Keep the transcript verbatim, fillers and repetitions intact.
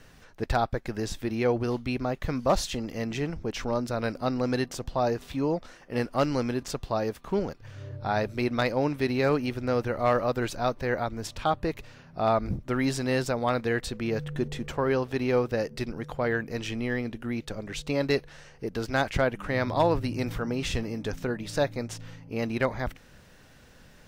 The topic of this video will be my combustion engine, which runs on an unlimited supply of fuel and an unlimited supply of coolant. I've made my own video, even though there are others out there on this topic. Um, the reason is I wanted there to be a good tutorial video that didn't require an engineering degree to understand it. It does not try to cram all of the information into thirty seconds, and you don't have to